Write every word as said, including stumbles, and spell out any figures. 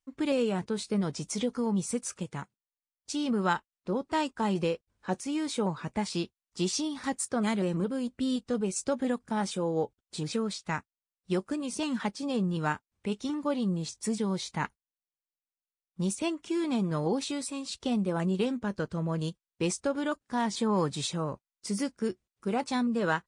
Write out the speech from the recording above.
プレイヤーとしての実力を見せつけた。チームは同大会で初優勝を果たし、自身初となる エムブイピー とベストブロッカー賞を受賞した。翌にせんはちねんには北京五輪に出場した。にせんきゅうねんの欧州選手権ではにれんぱとともにベストブロッカー賞を受賞。続くグラチャンでは